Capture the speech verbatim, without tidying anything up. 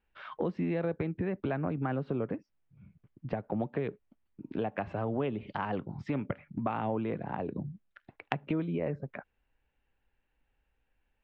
O si de repente de plano hay malos olores, ya como que la casa huele a algo, siempre va a oler a algo. ¿A qué olía esa casa?